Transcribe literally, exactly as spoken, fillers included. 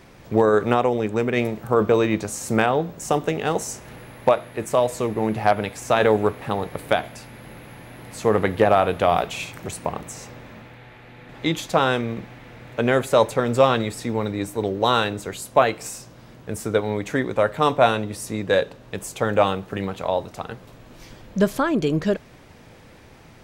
we're not only limiting her ability to smell something else, but it's also going to have an excito-repellent effect, sort of a get-out-of-dodge response. Each time a nerve cell turns on, you see one of these little lines or spikes, and so that when we treat with our compound, you see that it's turned on pretty much all the time. The finding could